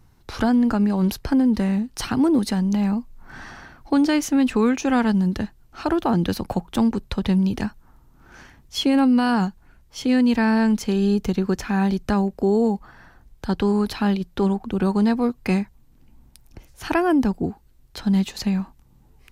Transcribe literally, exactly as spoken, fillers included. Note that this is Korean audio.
불안감이 엄습하는데 잠은 오지 않네요. 혼자 있으면 좋을 줄 알았는데 하루도 안 돼서 걱정부터 됩니다. 시은엄마, 시은이랑 제이 데리고 잘 있다 오고 나도 잘 있도록 노력은 해볼게. 사랑한다고 전해주세요.